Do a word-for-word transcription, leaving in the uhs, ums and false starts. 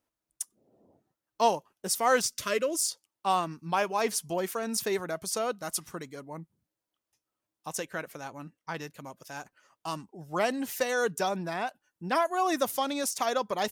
Oh, as far as titles, um, My Wife's Boyfriend's Favorite Episode. That's a pretty good one. I'll take credit for that one. I did come up with that. Um, Ren Fair Done That. Not really the funniest title, but I